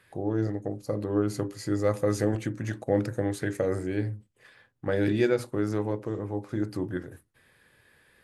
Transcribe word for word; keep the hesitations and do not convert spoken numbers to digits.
coisa no computador. Se eu precisar fazer um tipo de conta que eu não sei fazer, a maioria das coisas eu vou, pro- eu vou pro YouTube, velho.